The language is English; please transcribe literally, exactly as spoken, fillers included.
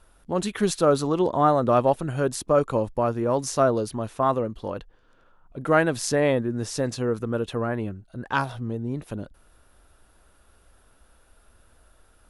Monte Cristo is a little island I've often heard spoke of by the old sailors my father employed. A grain of sand in the centre of the Mediterranean, an atom in the infinite.